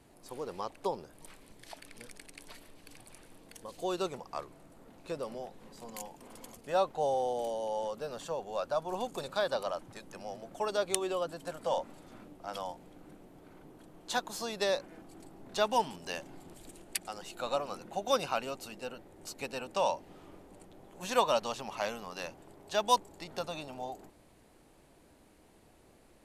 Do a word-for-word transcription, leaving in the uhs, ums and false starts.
そこで待っとんねん、ね、まあこういう時もあるけども、その琵琶湖での勝負はダブルフックに変えたからって言っても、もうこれだけウイドが出てると、あの着水でジャボンであの引っかかるので、ここに針をついてるつけてると後ろからどうしても入るので、ジャボっていった時にも